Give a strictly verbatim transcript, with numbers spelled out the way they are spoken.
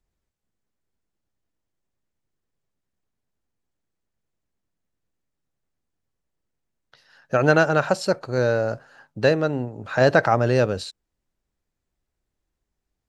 يعني انا انا حاسك آه، دايما حياتك عمليه بس.